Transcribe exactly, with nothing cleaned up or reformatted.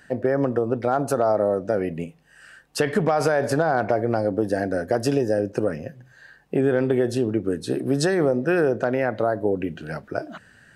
Payment வந்து transfer ஆகிற தான் வெயிட்டிங். செக்கு பாஸ் ஆகிடுச்சுன்னா டக்குன்னு நாங்கள் போய் ஜாயின் ஆகும் கட்சியிலே ஜா விற்றுருவாங்க. இது ரெண்டு கட்சி இப்படி போயிடுச்சு. விஜய் வந்து தனியாக ட்ராக் ஓட்டிகிட்டு இருக்காப்புல.